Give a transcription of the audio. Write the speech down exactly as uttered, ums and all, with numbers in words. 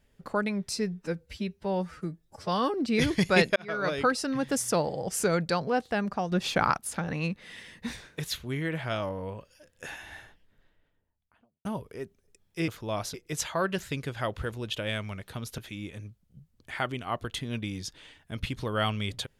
According to the people who cloned you, but yeah, you're like, a person with a soul, so don't let them call the shots, honey. It's weird how I don't know it. It philosophy. It's hard to think of how privileged I am when it comes to fee and having opportunities and people around me to